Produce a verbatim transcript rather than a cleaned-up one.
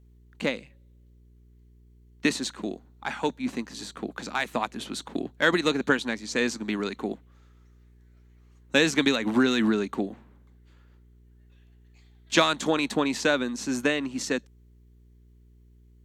Okay, this is cool. I hope you think this is cool because I thought this was cool. Everybody look at the person next to you and say, this is going to be really cool. This is going to be like really, really cool. John twenty, twenty-seven says, then he said,